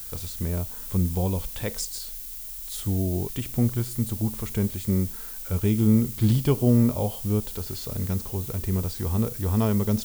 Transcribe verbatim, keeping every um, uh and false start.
Das ist mehr von Wall of Text zu Stichpunktlisten, zu gut verständlichen äh, Regeln, Gliederungen auch wird. Das ist ein ganz großes ein Thema, das Johanna, Johanna immer ganz